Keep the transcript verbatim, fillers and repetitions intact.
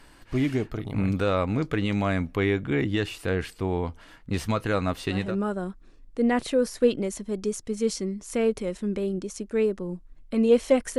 По ЕГЭ принимаем. Да, мы принимаем по ЕГЭ. Я считаю, что, несмотря на все недостатки... The natural sweetness of her disposition saved her from being disagreeable, and the effects